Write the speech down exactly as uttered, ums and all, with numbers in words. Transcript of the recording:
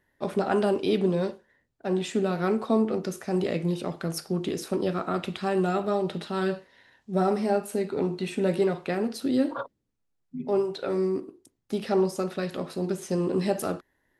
auf einer anderen Ebene an die Schüler rankommt und das kann die eigentlich auch ganz gut. Die ist von ihrer Art total nahbar und total warmherzig und die Schüler gehen auch gerne zu ihr und ähm, die kann uns dann vielleicht auch so ein bisschen ein Heads up